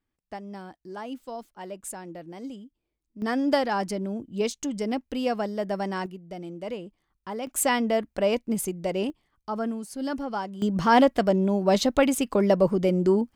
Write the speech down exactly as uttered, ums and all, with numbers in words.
ತನ್ನ life of ಅಲೆಕ್ಸಾಂಡರ್‌ನಲ್ಲಿ, ನಂದ ರಾಜನು ಎಷ್ಟು ಜನಪ್ರಿಯವಲ್ಲದವನಾಗಿದ್ದನೆಂದರೆ, ಅಲೆಕ್ಸಾಂಡರ್ ಪ್ರಯತ್ನಿಸಿದ್ದರೆ ಅವನು ಸುಲಭವಾಗಿ ಭಾರತವನ್ನು ವಶಪಡಿಸಿಕೊಳ್ಳಬಹುದೆಂದು